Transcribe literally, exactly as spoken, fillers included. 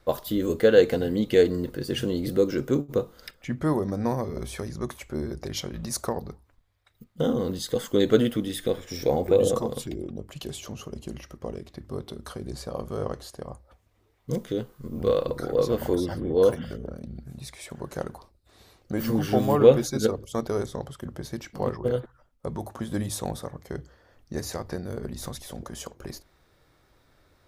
Partie vocale avec un ami qui a une PlayStation et une Xbox, je peux ou pas? Tu peux, ouais, maintenant euh, sur Xbox, tu peux télécharger Discord. Ah, Discord, je connais pas du tout Discord, parce que je suis vraiment Le pas. Discord, c'est une application sur laquelle tu peux parler avec tes potes, euh, créer des serveurs, et cetera. Ok, bah, Donc euh, ouais, ça, bah faut que ça je vois. crée une, une discussion vocale, quoi. Mais du Faut que coup, je pour moi, le vois. P C, c'est plus intéressant, parce que le P C, tu pourras jouer Ouais. à beaucoup plus de licences, alors que il y a certaines euh, licences qui sont que sur PlayStation.